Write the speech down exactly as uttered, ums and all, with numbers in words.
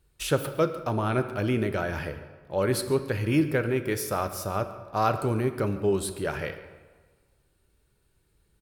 شفقت امانت علی نے گایا ہے اور اس کو تحریر کرنے کے ساتھ ساتھ آرکو نے کمپوز کیا ہے۔